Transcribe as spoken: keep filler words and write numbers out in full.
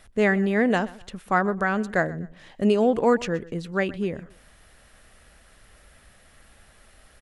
They are near enough to Farmer Brown's garden, and the old orchard is right here.